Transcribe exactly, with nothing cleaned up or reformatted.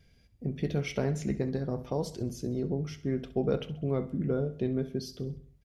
In Peter Steins legendärer "Faust"-Inszenierung spielt Robert Hunger-Bühler den Mephisto.